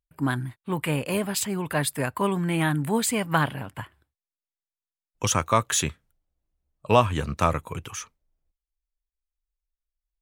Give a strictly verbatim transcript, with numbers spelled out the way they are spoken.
Ekman lukee Eevassa julkaistuja kolumnejaan vuosien varrelta. Osa kaksi. Lahjan tarkoitus.